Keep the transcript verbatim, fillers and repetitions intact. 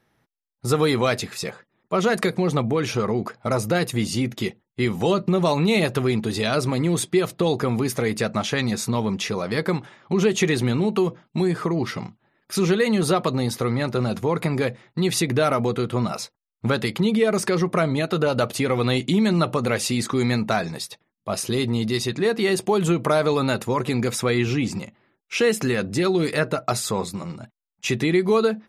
Завоевать их всех, пожать как можно больше рук, раздать визитки. И вот на волне этого энтузиазма, не успев толком выстроить отношения с новым человеком, уже через минуту мы их рушим. К сожалению, западные инструменты нетворкинга не всегда работают у нас. В этой книге я расскажу про методы, адаптированные именно под российскую ментальность. Последние десять лет я использую правила нетворкинга в своей жизни. шесть лет делаю это осознанно. четыре года